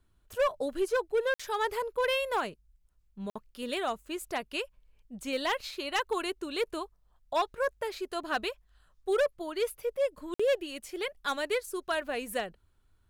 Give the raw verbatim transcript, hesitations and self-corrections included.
মাত্র অভিযোগগুলোর সমাধান করেই নয়, মক্কেলের অফিসটাকে জেলার সেরা করে তুলে তো অপ্রত্যাশিতভাবে পুরো পরিস্থিতি ঘুরিয়ে দিয়েছিলেন আমাদের সুপারভাইজার!